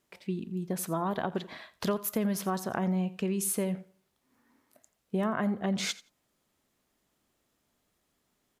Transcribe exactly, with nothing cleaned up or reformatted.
wie, wie das war. Aber trotzdem, es war so eine gewisse, ja, ein, ein